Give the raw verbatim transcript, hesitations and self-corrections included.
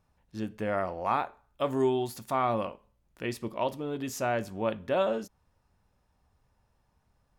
is that there are a lot of rules to follow. Facebook ultimately decides what does